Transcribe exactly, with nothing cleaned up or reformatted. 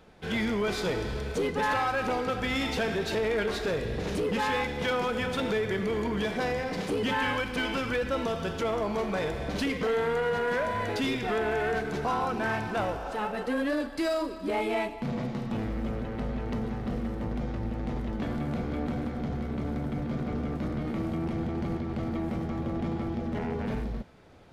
U S A. It started on the beach and it's here to stay. You shake your hips and baby move your hands. You do it to the rhythm of the drummer man. T-Bird, T-Bird, all night long. Shabba-doo-doo-doo, yeah, yeah.